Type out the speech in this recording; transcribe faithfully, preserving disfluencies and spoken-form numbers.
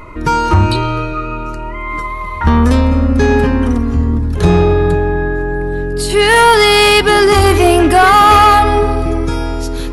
Truly believing God